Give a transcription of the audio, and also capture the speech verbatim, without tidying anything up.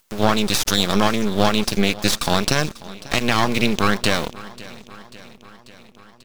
wanting to stream. I'm not even wanting to make this content, and now I'm getting burnt out.